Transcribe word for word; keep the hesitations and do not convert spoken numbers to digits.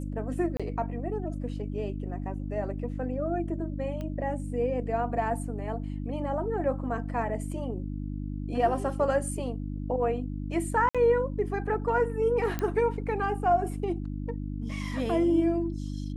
Pra você ver, a primeira vez que eu cheguei aqui na casa dela, que eu falei, oi, tudo bem? Prazer, dei um abraço nela. Menina, ela me olhou com uma cara assim, e ela só falou assim, oi, e saiu, e foi pra cozinha. Eu fico na sala assim. Aí eu, Gente.